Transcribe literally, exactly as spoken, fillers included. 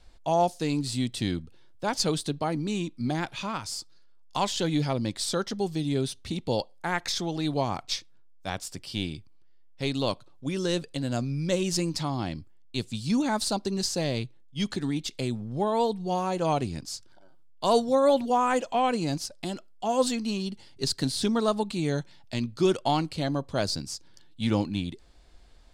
All Things YouTube. That's hosted by me, Matt Haas. I'll show you how to make searchable videos people actually watch. That's the key. Hey, look, we live in an amazing time. If you have something to say, you can reach a worldwide audience. A worldwide audience, and all you need is consumer-level gear and good on-camera presence. You don't need